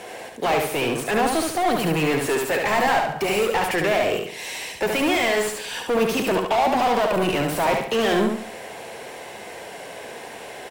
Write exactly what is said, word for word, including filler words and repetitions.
life things, and also small inconveniences that add up day after day. The thing is, when we keep them all bottled up on the inside, and